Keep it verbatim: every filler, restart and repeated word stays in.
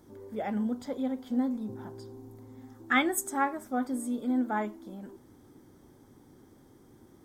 wie eine Mutter ihre Kinder lieb hat. Eines Tages wollte sie in den Wald gehen.